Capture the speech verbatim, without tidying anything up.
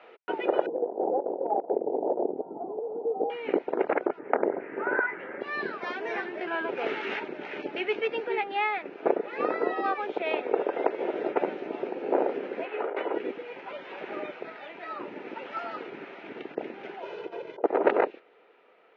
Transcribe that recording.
Bibitbitin ko lang yan. Kumuha ko siya.